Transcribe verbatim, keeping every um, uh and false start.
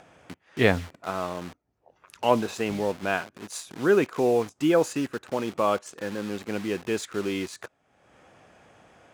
Yeah. um, on the same world map. It's really cool. It's D L C for twenty bucks, and then there's going to be a disc release